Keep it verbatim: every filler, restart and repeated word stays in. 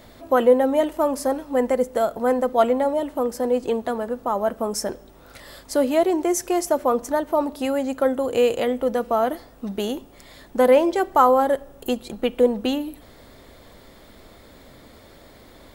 Polynomial function when there is the when the polynomial function is in term of a power function. So here in this case the functional form q is equal to a l to the power b. The range of power is between b